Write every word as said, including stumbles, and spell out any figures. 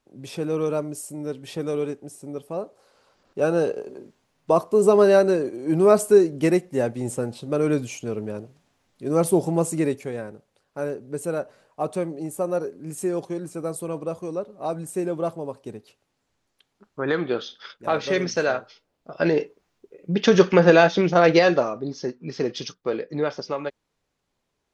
bir şeyler öğrenmişsindir, bir şeyler öğretmişsindir falan. Yani e, baktığın zaman yani üniversite gerekli ya bir insan için. Ben öyle düşünüyorum yani. Üniversite okunması gerekiyor yani. Hani mesela atıyorum insanlar liseyi okuyor, liseden sonra bırakıyorlar. Abi liseyle bırakmamak gerek. Öyle mi diyorsun? Abi Yani ben şey öyle mesela düşünüyorum. hani bir çocuk mesela şimdi sana geldi abi lise, liseli bir çocuk böyle üniversite sınavına